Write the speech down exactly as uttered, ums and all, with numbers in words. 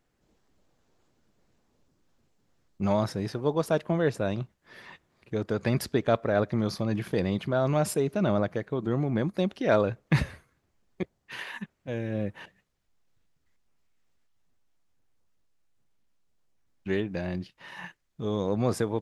Nossa, isso eu vou gostar de conversar, hein? Que eu, eu tento explicar pra ela que meu sono é diferente, mas ela não aceita, não. Ela quer que eu durma o mesmo tempo que ela. É, verdade. Ô, ô, moça, eu vou